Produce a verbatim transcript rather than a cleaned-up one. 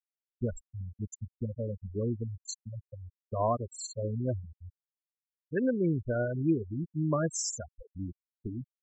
Yes, it's together as a woven stuff and God has sown your hand. In the meantime, you have eaten my supper, you thief.